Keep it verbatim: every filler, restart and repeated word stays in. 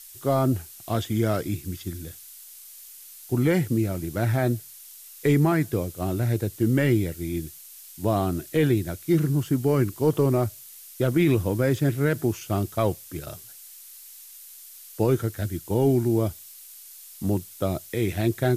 asiaa ihmisille. Kun lehmiä oli vähän, ei maitoakaan lähetetty meijeriin, vaan Elina kirnusi voin kotona ja Vilho vei sen repussaan kauppiaalle. Poika kävi koulua, mutta ei hänkään